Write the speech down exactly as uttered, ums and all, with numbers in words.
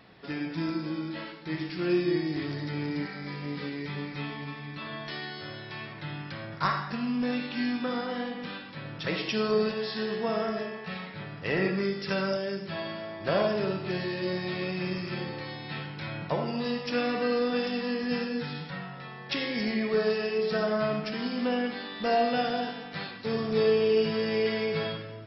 to do betray. I can make you mine, taste your lips of wine, anytime, night or day. Only trouble is, gee whiz, I'm dreaming my life away.